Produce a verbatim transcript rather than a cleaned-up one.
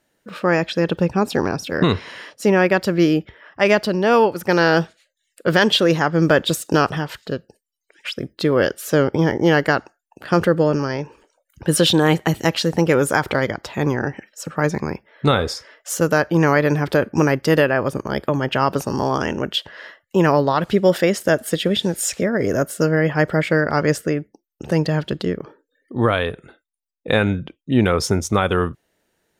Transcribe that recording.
before I actually had to play Concertmaster. Hmm. So, you know, I got to be, I got to know what was going to eventually happen, but just not have to actually do it. So, you know, you know I got comfortable in my position. I, I actually think it was after I got tenure, surprisingly. Nice. So that, you know, I didn't have to, when I did it, I wasn't like, oh, my job is on the line, which, you know, a lot of people face that situation. It's scary. That's a very high pressure, obviously, thing to have to do. Right. And, you know, since neither